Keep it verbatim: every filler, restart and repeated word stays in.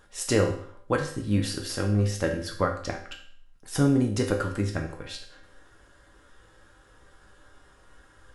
Still, what is the use of so many studies worked out, so many difficulties vanquished,